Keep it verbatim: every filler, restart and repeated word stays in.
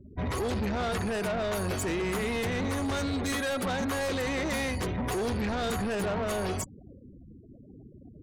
उभ्या घराचे मंदिर बनले, उभ्या घराचे